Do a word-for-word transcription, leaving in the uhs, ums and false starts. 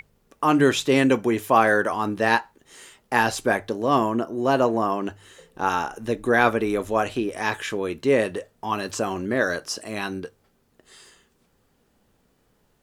understandably fired on that aspect alone, let alone uh, the gravity of what he actually did on its own merits. And